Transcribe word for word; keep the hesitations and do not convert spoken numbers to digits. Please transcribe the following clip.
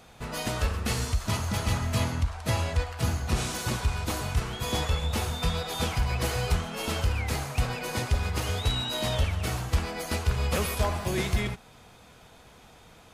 Eu só fui de